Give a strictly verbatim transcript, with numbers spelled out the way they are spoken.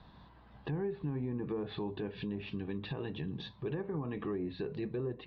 There is no universal definition of intelligence, but everyone agrees that the ability